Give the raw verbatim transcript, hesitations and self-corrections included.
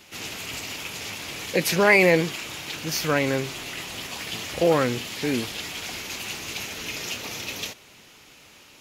It's raining. It's raining. Pouring, too.